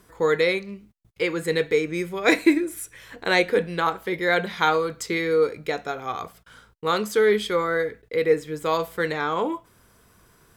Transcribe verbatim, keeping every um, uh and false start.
recording, it was in a baby voice, and I could not figure out how to get that off. Long story short, it is resolved for now.